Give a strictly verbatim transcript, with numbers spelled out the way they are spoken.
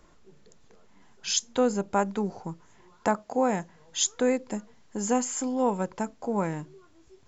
что за подуху такое что это за слово такое